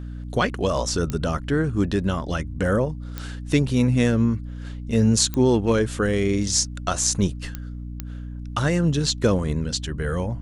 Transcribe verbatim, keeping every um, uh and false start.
"Quite well," said the doctor, who did not like Beryl, thinking him, in schoolboy phrase, a sneak. "I am just going, Mister Beryl.